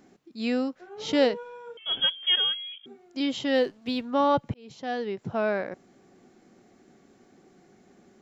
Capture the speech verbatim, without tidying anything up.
You should you should be more patient with her.